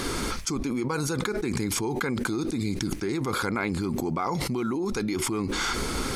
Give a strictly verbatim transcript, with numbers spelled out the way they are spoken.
Chủ tịch Ủy ban nhân dân các tỉnh thành phố căn cứ tình hình thực tế và khả năng ảnh hưởng của bão, mưa lũ tại địa phương,